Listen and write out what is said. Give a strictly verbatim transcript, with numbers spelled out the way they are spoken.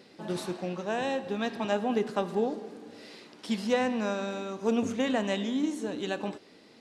De ce congrès, de mettre en avant des travaux qui viennent euh, renouveler l'analyse et la compréhension